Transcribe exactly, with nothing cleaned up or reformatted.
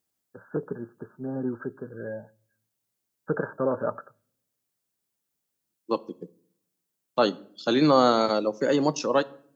فكر استثماري وفكر فكر احترافي اكتر. بالظبط كده. طيب خلينا لو في اي ماتش قريب